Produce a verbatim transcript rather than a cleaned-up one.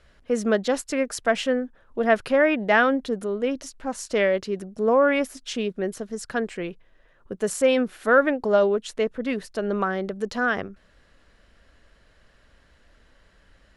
His majestic expression would have carried down to the latest posterity the glorious achievements of his country, with the same fervent glow which they produced on the mind of the time.